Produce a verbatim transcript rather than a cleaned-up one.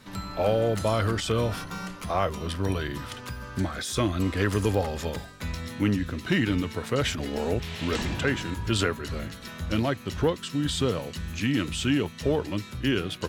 All by herself, I was relieved. My son gave her the Volvo. When you compete in the professional world, reputation is everything. And like the trucks we sell, G M C of Portland is